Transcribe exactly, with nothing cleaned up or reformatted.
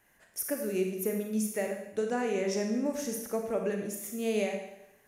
wskazuje wiceminister. Dodaje, że mimo wszystko problem istnieje.